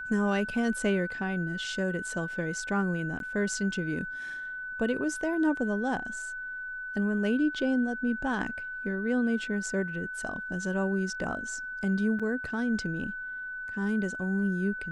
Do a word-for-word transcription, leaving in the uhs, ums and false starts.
No, I can't say your kindness showed itself very strongly in that first interview, but it was there nevertheless. And when Lady Jane led me back, your real nature asserted itself, as it always does, and you were kind to me, kind as only you can